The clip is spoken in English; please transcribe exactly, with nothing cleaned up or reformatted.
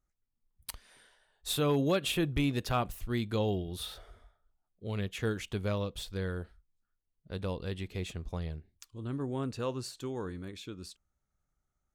So what should be the top three goals when a church develops their adult education plan? Well, number one, tell the story. Make sure the